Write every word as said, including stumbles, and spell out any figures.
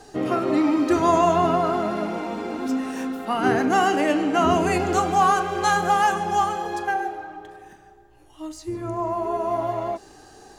Opening doors, finally knowing the one that I wanted was yours.